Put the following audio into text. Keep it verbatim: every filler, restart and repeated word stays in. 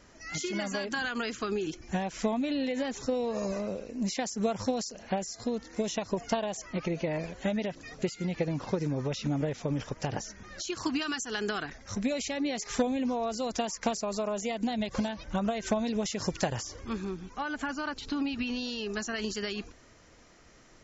چی نظر دارم روی فامیل؟ فامیل لذت خو نشست برخواست از خود باشه خوبتر است. اگه که امیر پیش بینی کردیم خودی ما باشیم امرای فامیل خوبتر است. چی خوبیا مثلا داره؟ خوبیاش همین است که فامیل ما آزاد است، کس آزار اذیت نمیکنه. امرای فامیل باشه خوبتر است. حالا فضا را چطور میبینی مثلا اینجا